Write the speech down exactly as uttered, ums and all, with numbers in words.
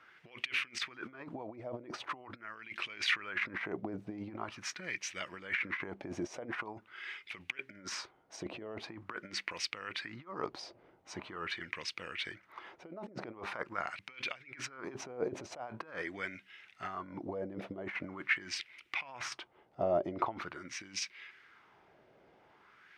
What difference will it make? Well, we have an extraordinarily close relationship with the United States. That relationship is essential for Britain's security, Britain's prosperity, Europe's security and prosperity. So nothing's going to affect that. But I think it's a it's a it's a sad day when um, when information which is passed uh, in confidence is